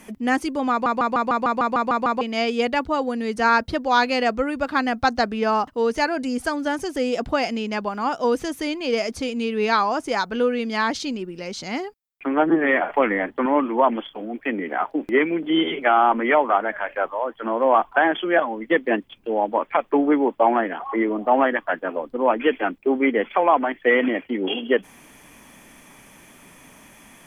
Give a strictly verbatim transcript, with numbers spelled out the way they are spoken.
နာစီပေါ်မှာဘာဘာဘာဘာဘာဘာဘာဘာနဲ့ရဲတပ်ဖွဲ့ဝင်တွေကြားဖြစ်ပွားခဲ့တဲ့ပရိပက္ခနဲ့ပတ်သက်ပြီးတော့ဟိုဆရာတို့ဒီစုံစမ်းစစ်ဆေးအဖွဲ့အနေနဲ့ပေါ့နော်ဟိုစစ်ဆေးနေတဲ့အခြေအနေတွေကရောဆရာဘယ်လိုတွေများရှိနေပြီလဲရှင်စုံစမ်းစစ်ဆေးအဖွဲ့တွေကကျွန်တော်တို့လူကမစုံဖြစ်နေတာအခုရဲမှုကြီးကမရောက်လာတဲ့ခါကျတော့ကျွန်တော်တို့ကတိုင်းအစိုးရကိုရက်ပြန်တော့ပေါ့ထပ်တိုးပေးဖို့တောင်းလိုက်တာပေဝင်တောင်းလိုက်တဲ့ခါကျတော့တို့ကရက်ပြန်တိုးပေးတယ်၆လပိုင်းဆယ်ရက်နေ့အထိကိုရက်